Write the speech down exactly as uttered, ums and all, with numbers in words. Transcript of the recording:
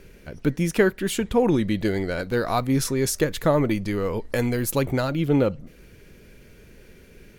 But these characters should totally be doing that. They're obviously a sketch comedy duo, and there's like not even a